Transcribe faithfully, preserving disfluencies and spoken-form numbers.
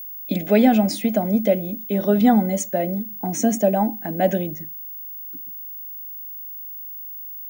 Il voyage ensuite en Italie et revient en Espagne en s'installant à Madrid.